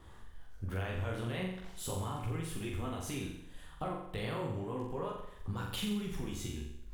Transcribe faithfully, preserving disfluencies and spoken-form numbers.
ড্ৰাইভাৰজনে ছমাহ ধৰি চুলি ধোৱা নাছিল আৰু তেওঁৰ মূৰৰ ওপৰত মাখি উৰি ফুৰিছিল।